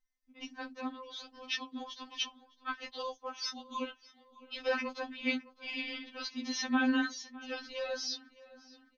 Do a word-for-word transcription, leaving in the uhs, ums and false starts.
Me encanta, me gusta mucho, me gusta mucho, más que todo por el fútbol y verlo también eh, los fines de semana, los días